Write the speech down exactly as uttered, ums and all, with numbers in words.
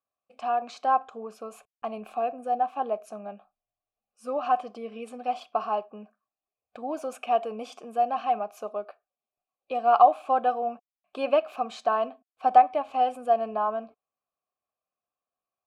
Tagen starb Drusus an den Folgen seiner Verletzungen. So hatte die Riesin recht behalten. Drusus kehrte nicht in seine Heimat zurück. Ihrer Aufforderung, geh weg vom Stein, verdankt der Felsen seinen Namen.